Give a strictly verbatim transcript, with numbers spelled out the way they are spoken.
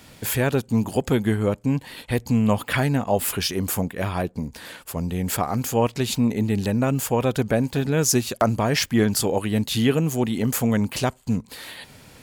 gefährdeten Gruppe gehörten, hätten noch keine Auffrischimpfung erhalten. Von den Verantwortlichen in den Ländern forderte Bentele, sich an Beispielen zu orientieren, wo die Impfungen klappten.